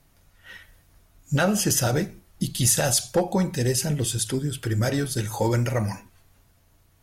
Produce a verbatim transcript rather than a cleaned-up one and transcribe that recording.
Nada se sabe y quizás poco interesan los estudios primarios del joven Ramón.